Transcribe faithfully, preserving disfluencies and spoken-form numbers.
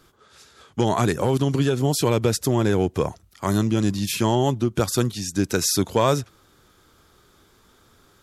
Bon, allez, revenons brièvement sur la baston à l'aéroport. Rien de bien édifiant, deux personnes qui se détestent se croisent.